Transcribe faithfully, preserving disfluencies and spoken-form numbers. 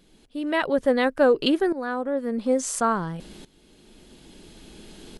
He met with an echo even louder than his sigh.